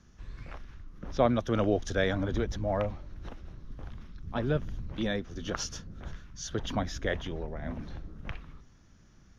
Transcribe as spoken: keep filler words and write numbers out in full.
So I'm not doing a walk today, I'm going to do it tomorrow. I love being able to just switch my schedule around.